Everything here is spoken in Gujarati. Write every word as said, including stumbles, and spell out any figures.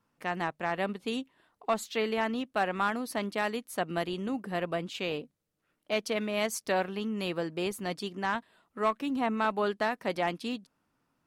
દાયકાના પ્રારંભથી ઓસ્ટ્રેલિયાની પરમાણુ સંચાલિત સબમરીનનું ઘર બનશે. એચએમએસ સ્ટર્લિંગ નેવલ બેઝ નજીકના રોકિંગહેમમાં બોલતા ખજાનચી